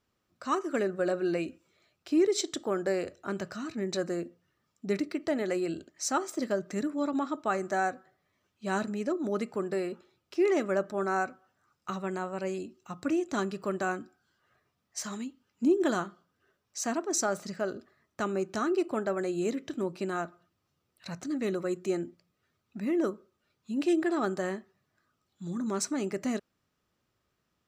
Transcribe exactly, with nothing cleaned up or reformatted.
காதுகளில் விழவில்லை. கீரிச்சிட்டு கொண்டு அந்த கார் நின்றது. திடுக்கிட்ட நிலையில் சாஸ்திரிகள் தெருவோரமாக பாய்ந்தார். யார் மீதோ மோதிக்கொண்டு கீழே விழப்போனார். அவன் அவரை அப்படியே தாங்கி கொண்டான். சாமி, நீங்களா? சரப சாஸ்திரிகள் தம்மை தாங்கி கொண்டவனை ஏறிட்டு நோக்கினார். ரத்னவேலு வைத்தியன். வேலு, இங்கே எங்கடா வந்த? மூணு மாசமா இங்கே தான்